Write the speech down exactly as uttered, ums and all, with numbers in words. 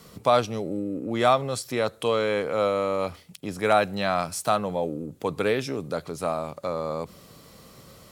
pažnju u, u javnosti, a to je uh, izgradnja stanova u Podbrežju, dakle za uh,